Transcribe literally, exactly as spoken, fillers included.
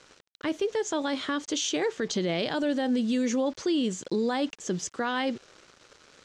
I think that's all I have to share for today, other than the usual. Please like, subscribe,